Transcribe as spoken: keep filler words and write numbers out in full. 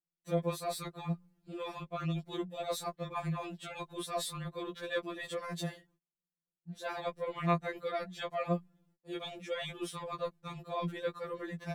ପ୍ରଶାସକ ଲୋହପାନ ପୂର୍ବର ସାତବାହନ ଅଞ୍ଚଳକୁ ଶାସନ କରୁଥିଲେ ବୋଲି ଜଣାଯାଏ, ଯାହାର ପ୍ରମାଣ ତାଙ୍କ ରାଜ୍ୟପାଳ ଏବଂ ଜ୍ୱାଇଁ ଋଷଭଦତ୍ତଙ୍କ ଅଭିଲେଖରୁ ମିଳିଥାଏ।